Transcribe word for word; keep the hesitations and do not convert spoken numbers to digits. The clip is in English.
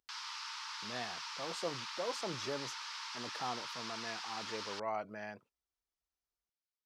Man, throw some throw some gems in the comment from my man Andre Barad, man.